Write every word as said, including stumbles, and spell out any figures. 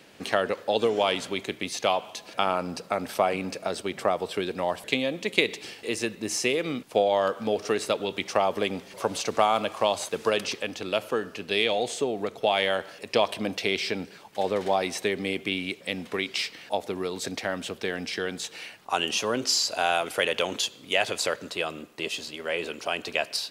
Carried. Otherwise, we could be stopped and, and fined as we travel through the north. Can you indicate, is it the same for motorists that will be travelling from Strabane across the bridge into Lifford? Do they also require documentation? Otherwise, they may be in breach of the rules in terms of their insurance. On insurance, uh, I'm afraid I don't yet have certainty on the issues that you raise. I'm trying to get